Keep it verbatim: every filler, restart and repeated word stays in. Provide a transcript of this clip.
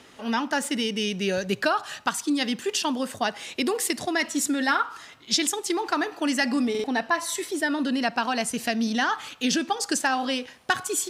On a entassé des, des, des, des corps parce qu'il n'y avait plus de chambre froide. Et donc ces traumatismes-là, j'ai le sentiment quand même qu'on les a gommés, qu'on n'a pas suffisamment donné la parole à ces familles-là. Et je pense que ça aurait participé